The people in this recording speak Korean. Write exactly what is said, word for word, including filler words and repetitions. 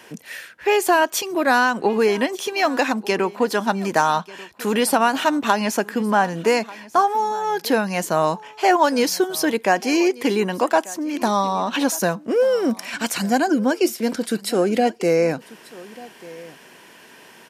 회사 친구랑 오후에는 김희영과 함께로 고정합니다. 둘이서만 한 방에서 근무하는데 너무 조용해서 혜영 언니 숨소리까지 들리는 것 같습니다. 하셨어요. 음, 아 잔잔한 음악이 있으면 더 좋죠. 일할 때.